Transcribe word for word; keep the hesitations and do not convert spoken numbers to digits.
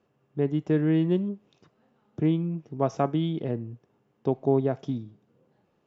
Mediterranean Penne Wasabi and Takoyaki